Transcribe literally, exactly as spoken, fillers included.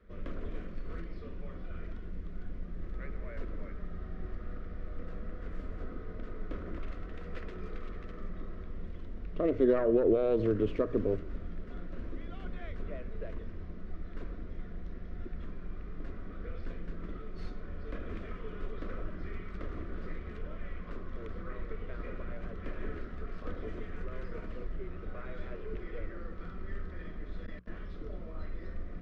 Trying to figure out what walls are destructible. ten seconds.